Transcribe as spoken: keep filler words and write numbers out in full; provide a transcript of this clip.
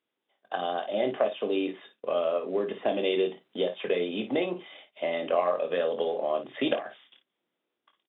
uh, and press release uh, were disseminated yesterday evening and are available on C D A R.